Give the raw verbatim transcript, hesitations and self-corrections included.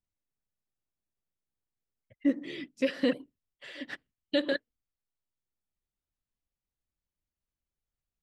就